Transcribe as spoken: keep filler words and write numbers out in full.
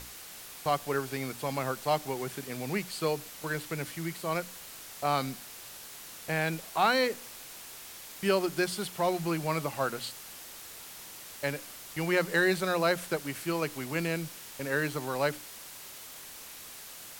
talk about everything that's on my heart, talk about with it in one week. So we're going to spend a few weeks on it. Um, and I feel that this is probably one of the hardest. And you know, we have areas in our life that we feel like we win in, and areas of our life